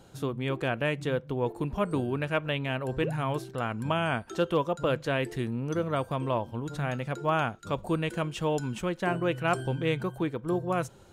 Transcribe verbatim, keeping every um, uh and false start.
ส่วนมีโอกาสได้เจอตัวคุณพ่อดูนะครับในงาน Open House หลานม่าเจ้าตัวก็เปิดใจถึงเรื่องราวความหล่อของลูกชายนะครับว่าขอบคุณในคำชมช่วยจ้างด้วยครับผมเองก็คุยกับลูกว่า